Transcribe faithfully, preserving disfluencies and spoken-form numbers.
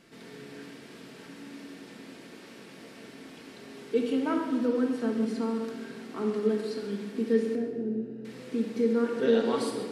It cannot be the ones that we saw on the left side, because that one, they did not... They're a master.